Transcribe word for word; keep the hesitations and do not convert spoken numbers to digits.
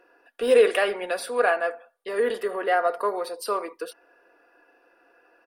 Piiril käimine suureneb ja üldjuhul jäävad kogused soovitust.